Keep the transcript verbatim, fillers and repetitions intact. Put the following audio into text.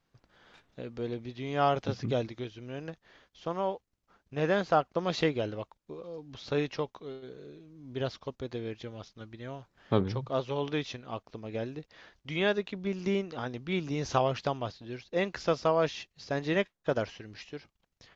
E, böyle bir dünya Hı haritası hı. geldi gözümün önüne. Sonra o- nedense aklıma şey geldi bak. Bu bu sayı çok e, biraz kopya da vereceğim aslında biliyorum ama Tabii. çok az olduğu için aklıma geldi. Dünyadaki bildiğin hani bildiğin savaştan bahsediyoruz. En kısa savaş sence ne kadar sürmüştür?